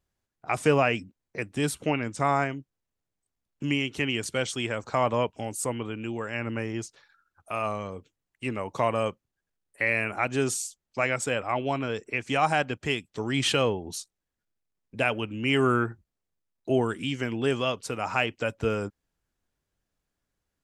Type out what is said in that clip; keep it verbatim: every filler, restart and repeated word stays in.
I feel like at this point in time, me and Kenny especially have caught up on some of the newer animes, uh, you know, caught up. And I just, like I said, I want to, if y'all had to pick three shows that would mirror or even live up to the hype that the